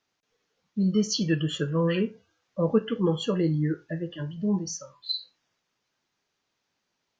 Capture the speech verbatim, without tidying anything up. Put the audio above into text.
Il décide de se venger en retournant sur les lieux avec un bidon d'essence.